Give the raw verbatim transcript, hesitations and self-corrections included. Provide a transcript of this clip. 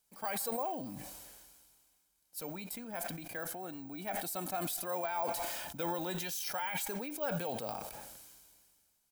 Christ alone. So we too have to be careful, and we have to sometimes throw out the religious trash that we've let build up.